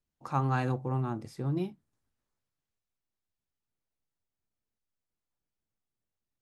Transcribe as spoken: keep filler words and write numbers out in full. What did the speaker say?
考えどころなんですよね。